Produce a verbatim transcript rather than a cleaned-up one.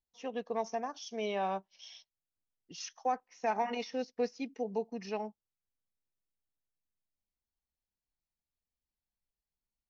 sûre de comment ça marche, mais euh, je crois que ça rend les choses possibles pour beaucoup de gens.